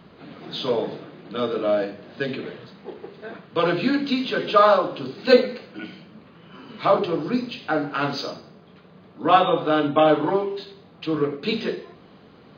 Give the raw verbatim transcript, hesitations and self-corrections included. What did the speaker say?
So, now that I think of it. But if you teach a child to think how to reach an answer, rather than by rote to repeat it